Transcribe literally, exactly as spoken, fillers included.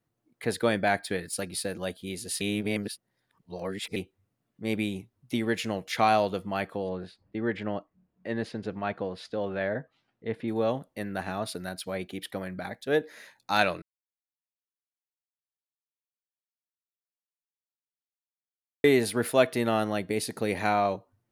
because going back to it, it's like you said, like he's the same largely, maybe the original child of Michael is the original innocence of Michael is still there, if you will, in the house, and that's why he keeps going back to it. I don't know. Is reflecting on like basically how